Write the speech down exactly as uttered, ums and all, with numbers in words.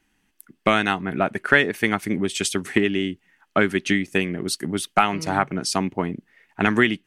burnout, like the creative thing, I think was just a really overdue thing that was was bound mm. to happen at some point. And I'm really